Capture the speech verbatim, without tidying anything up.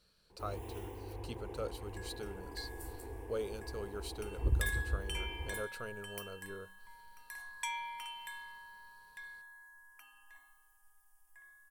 tight to keep in touch with your students. Wait until your student becomes a trainer and they're training one of your